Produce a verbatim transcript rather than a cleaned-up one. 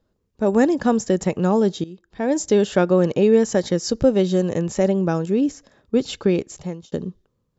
But when it comes to technology, parents still struggle in areas such as supervision and setting boundaries, which creates tension.